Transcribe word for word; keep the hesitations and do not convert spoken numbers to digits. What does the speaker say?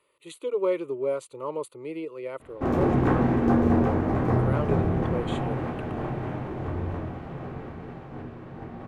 She stood away to the west, and almost immediately after a large grounded in the place she had occupied.